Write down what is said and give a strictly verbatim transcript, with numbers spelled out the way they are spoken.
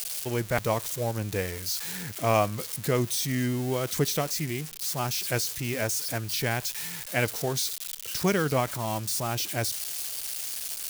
all the way back Doc Foreman days. Um, go to uh, twitch.tv slash SPSMchat, and of course, twitter.com slash S.